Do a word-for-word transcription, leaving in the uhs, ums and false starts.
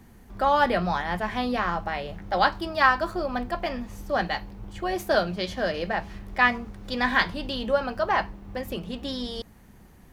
ก็เดี๋ยวหมอนะจะให้ยาไปแต่ว่ากินยาก็คือมันก็เป็นส่วนแบบช่วยเสริมเฉยๆแบบการกินอาหารที่ดีด้วยมันก็แบบเป็นสิ่งที่ดี